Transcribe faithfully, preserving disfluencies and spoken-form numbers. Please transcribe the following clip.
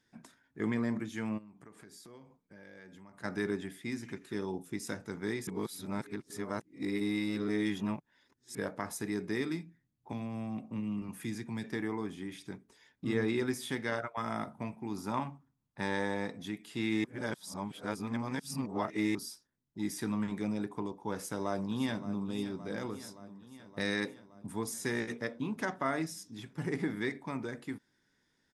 Eu me lembro de um professor, é, de uma cadeira de física que eu fiz certa vez, né, eles não, é a parceria dele com um físico meteorologista. E aí Hum. eles chegaram à conclusão é, de que é, são das unidades, e se eu não me engano ele colocou essa laninha no meio delas, é, você é incapaz de prever quando é que